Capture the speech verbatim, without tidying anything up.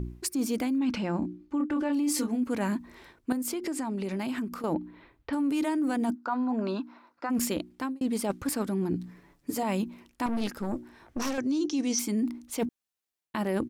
स्निजिदाइन मायथाइयाव पुर्तगालनि सुबुंफोरा मोनसे गोजाम लिरनाय हांखोआव थम्बिरान वनक्कम मुंनि गांसे तामिल बिजाब फोसावदोंमोन, जाय तामिलखौ भारतनि गिबिसिन सेबखांनाय आरो